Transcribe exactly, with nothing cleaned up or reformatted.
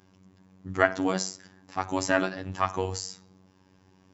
Bratwurst Taco Salad and Tacos